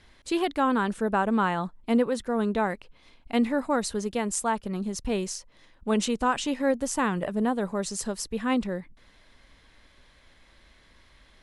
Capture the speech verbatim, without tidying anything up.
She had gone on for about a mile, and it was growing dark, and her horse was again slackening his pace, when she thought she heard the sound of another horse's hoofs behind her.